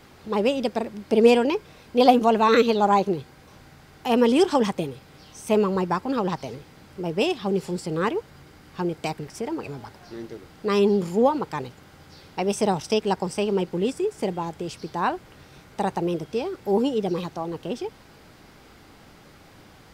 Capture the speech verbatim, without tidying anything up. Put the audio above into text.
Mas bem, primeiro né, nila envolve a helo raik né. É maliur haul hatene. Semang mai bakon haul hatene. Mas bem, haul ni funcionário, haul ni técnico sira mai bakon. Na em rua mecânico. Mas bem, será hostek lá consegue mai polícia, será bate hospital, tratamento tia, hoje ida mai hatona queixa.